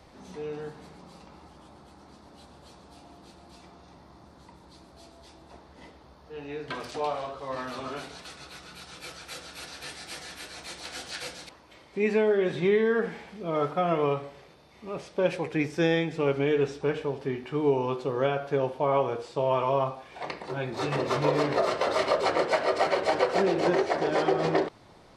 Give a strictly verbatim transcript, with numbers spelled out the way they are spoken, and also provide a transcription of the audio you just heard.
Center. And use my file card on it. These areas here are kind of a, a specialty thing, so I made a specialty tool. It's a rat tail file that's sawed off. I can get it here. Lay this down.